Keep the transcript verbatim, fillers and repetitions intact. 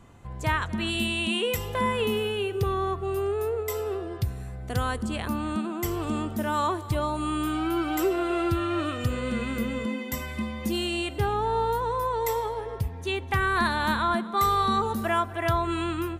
Chạ bì tây một trò chẳng trò chôm chỉ đốn chỉ ta oi po pro prom